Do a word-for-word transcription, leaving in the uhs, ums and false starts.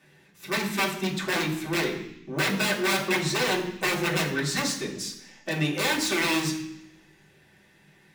three fifty twenty-three. Would that represent overhead resistance? And the answer is